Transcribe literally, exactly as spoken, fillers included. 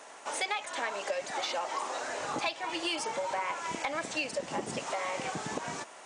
So next time you go to the shops, take a reusable bag and refuse a plastic bag.